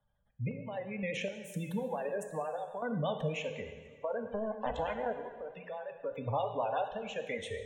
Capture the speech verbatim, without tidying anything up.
ડીમાયલિનેશન સીધું વાયરસ દ્વારા પણ ન થઈ શકે, પરંતુ અજાણ્યા રોગ પ્રતિકારક પ્રતિભાવ દ્વારા થઈ શકે છે.